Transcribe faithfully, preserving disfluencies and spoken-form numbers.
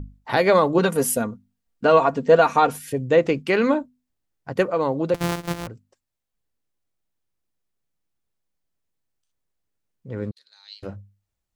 حاجة موجودة في السماء، لو حطيت لها حرف في بداية الكلمة هتبقى موجودة في الأرض. يا بنت اللعيبة.